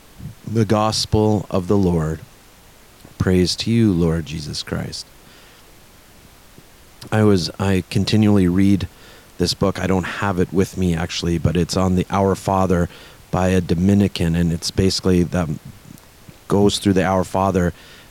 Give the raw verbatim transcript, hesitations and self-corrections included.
The gospel of the Lord. Praise to you, Lord Jesus Christ. I was I continually read this book. I don't have it with me actually, but it's on the Our Father by a Dominican, and it's basically that goes through the Our Father